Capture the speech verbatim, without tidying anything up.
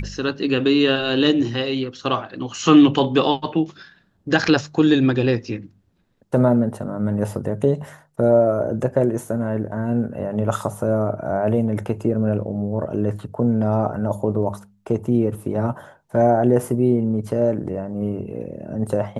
تأثيرات إيجابية لا نهائية بصراحة يعني، وخصوصا إن تطبيقاته داخلة في كل المجالات يعني. تماما تماما يا صديقي. فالذكاء الاصطناعي الآن يعني لخص علينا الكثير من الأمور التي كنا نأخذ وقت كثير فيها. فعلى سبيل المثال يعني أنت